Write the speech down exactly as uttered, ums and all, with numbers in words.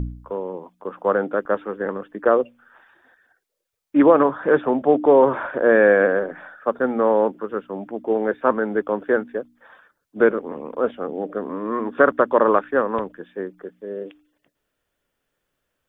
co, cos cuarenta casos diagnosticados. E, bueno, eso, un pouco eh, facendo, pues eso, un pouco un examen de conciencia, ver, eso, certa correlación, non? Que se, que se